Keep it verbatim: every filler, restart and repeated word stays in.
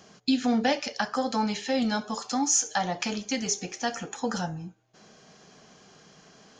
Yvon Bec accorde en effet une importance à la qualité des spectacles programmés.